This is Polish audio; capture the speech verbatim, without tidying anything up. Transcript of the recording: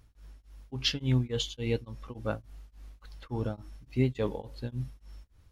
"Uczynił jeszcze jedną próbę, która wiedział o tym."